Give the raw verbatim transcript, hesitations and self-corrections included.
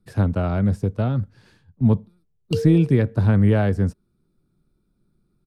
häntä äänestetään, mutta silti, että hän jäi sen